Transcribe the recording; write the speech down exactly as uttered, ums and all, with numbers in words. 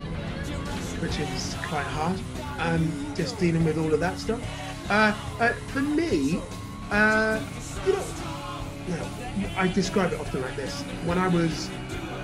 which is quite hard. Um, just dealing with all of that stuff. Uh, uh, for me, uh, you know, I describe it often like this. When I was